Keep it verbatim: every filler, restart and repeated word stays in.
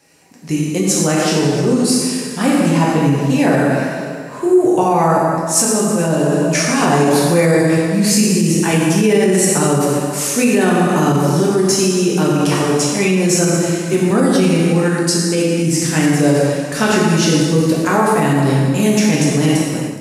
The intellectual roots might be happening here. Who are some of the tribes where you see these ideas of freedom, of liberty, of egalitarianism emerging in order to make these kinds of contributions both to our family and transatlantically?